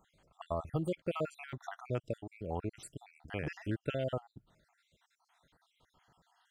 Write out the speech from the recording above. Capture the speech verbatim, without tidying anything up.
아, 현대까지 발전했다고 어려울 수도 있는데, 일단